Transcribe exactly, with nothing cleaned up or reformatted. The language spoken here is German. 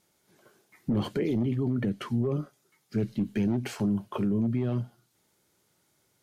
Nach Beendigung der Tour wird die Band von Columbia